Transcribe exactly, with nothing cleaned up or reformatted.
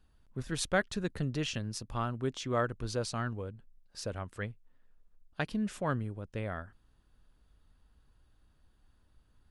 "With respect to the conditions upon which you are to possess Arnwood," said Humphrey, "I can inform you what they are."